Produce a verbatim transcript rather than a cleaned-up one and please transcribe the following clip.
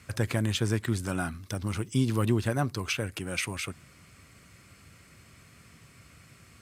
Eteken, és ez egy küzdelem. Tehát most, hogy így vagy úgy, hát nem tudok senkivel sorsot